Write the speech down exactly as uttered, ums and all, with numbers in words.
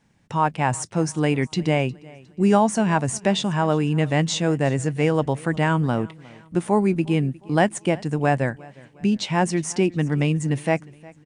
podcasts post later today. We also have a special Halloween event show that is available for download. Before we begin, let's get to the weather. Beach hazard statement remains in effect.